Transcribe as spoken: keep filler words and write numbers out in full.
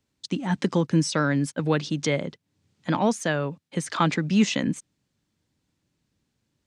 the ethical concerns of what he did, and also his contributions